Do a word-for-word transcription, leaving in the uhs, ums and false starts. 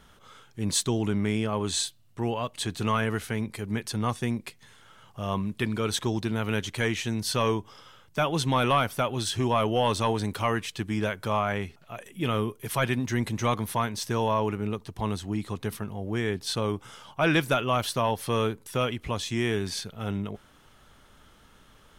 installed in me. I was brought up to deny everything, admit to nothing, um, didn't go to school, didn't have an education. So that was my life. That was who I was. I was encouraged to be that guy. I, you know, if I didn't drink and drug and fight and steal, I would have been looked upon as weak or different or weird. So I lived that lifestyle for thirty plus years. And